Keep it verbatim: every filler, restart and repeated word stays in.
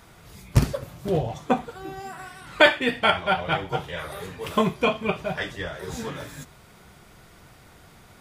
哇！哎呀，有骨片了，有骨了，通通了，太假，有骨了。